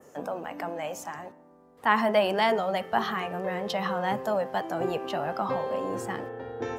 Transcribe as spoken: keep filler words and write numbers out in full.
都唔係咁理想。但係佢哋咧努力不懈咁樣，最後咧都會畢到業，做一個好嘅醫生。